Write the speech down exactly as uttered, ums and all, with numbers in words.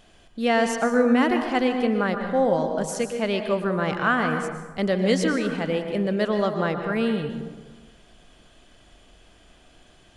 Yes, a rheumatic headache in my pole, a sick headache over my eyes, and a misery headache in the middle of my brain.